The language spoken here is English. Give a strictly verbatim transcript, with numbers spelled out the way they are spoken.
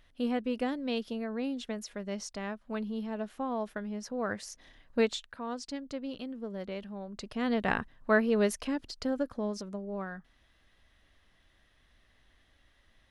He had begun making arrangements for this step when he had a fall from his horse, which caused him to be invalided home to Canada, where he was kept till the close of the war.